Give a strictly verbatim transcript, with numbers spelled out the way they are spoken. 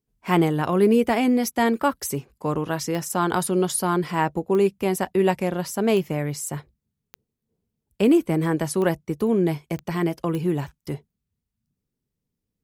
Hänellä oli niitä ennestään kaksi korurasiassaan asunnossaan hääpukuliikkeensä yläkerrassa Mayfairissä. Eniten häntä suretti tunne, että hänet oli hylätty.